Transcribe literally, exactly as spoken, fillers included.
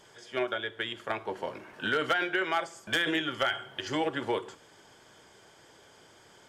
Dans les pays francophones. Le vingt-deux mars deux mille vingt, jour du vote,